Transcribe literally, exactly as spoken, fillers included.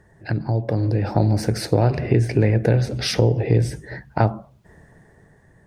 An openly homosexual, his letters show his